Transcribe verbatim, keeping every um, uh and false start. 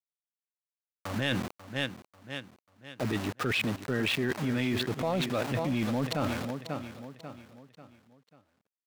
Amen. Amen. Amen. Amen. I bid you personal prayers here. You may use the pause button if you need more time. More time. More time. More time. More time.